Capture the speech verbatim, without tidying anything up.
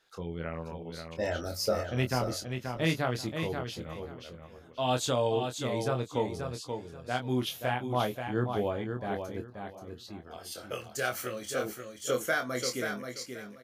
COVID. I don't know. Damn, that sucks. Anytime we see, anytime, anytime we see COVID, you know. Uh, so, uh, so yeah, he's on the COVID. He's on the COVID. That moves Fat Mike, your boy, back to the back to the receiver. So definitely, definitely. So Fat Mike's getting.